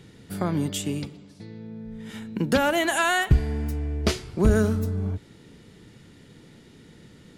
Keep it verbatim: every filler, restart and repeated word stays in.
from your cheeks. Darling, I will